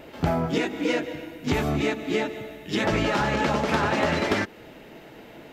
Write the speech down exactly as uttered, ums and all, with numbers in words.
Yip, yip, yip, yip, yip, yippee-i-o-ki-yay.